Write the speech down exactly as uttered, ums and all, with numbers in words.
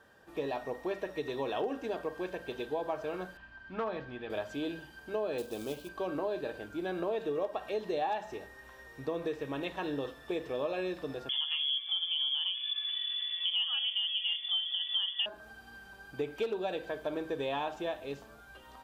que la propuesta que llegó, la última propuesta que llegó a Barcelona, no es ni de Brasil, no es de México, no es de Argentina, no es de Europa, es de Asia, donde se manejan los petrodólares, donde se ¿de qué lugar exactamente de Asia es